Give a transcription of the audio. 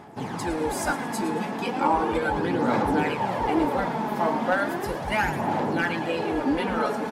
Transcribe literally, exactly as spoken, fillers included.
to to get all your minerals, right? And if from birth to death, not engaging with minerals,